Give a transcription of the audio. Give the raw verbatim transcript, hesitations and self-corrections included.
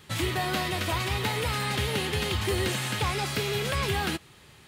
希望の鐘が鳴り響く悲しみ迷う